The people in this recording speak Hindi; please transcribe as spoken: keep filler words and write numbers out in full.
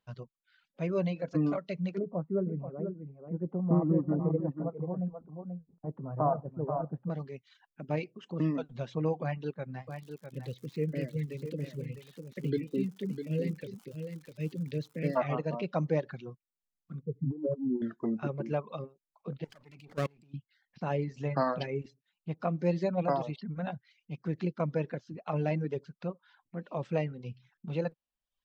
दो। भाई वो नहीं कर सकते और टेक्निकली पॉसिबल भी नहीं है भाई, क्योंकि तुम वहां पे अकेले कस्टमर तो हो नहीं हो नहीं भाई, तुम्हारे पास दस लोग और कस्टमर होंगे। अब भाई उसको दसों लोगों को हैंडल करना है, हैंडल करना है, दस को सेम ट्रीटमेंट देनी तो पॉसिबल है। बट ये चीज तुम ऑनलाइन कर सकते हो, ऑनलाइन कर भाई तुम दस पैड ऐड करके कंपेयर कर लो उनको, मतलब उनके कपड़े की क्वालिटी, साइज, लेंथ, प्राइस, ये कंपैरिजन वाला जो सिस्टम है ना, ये क्विकली कंपेयर कर सकते, ऑनलाइन भी देख सकते हो बट ऑफलाइन में नहीं। मुझे लगता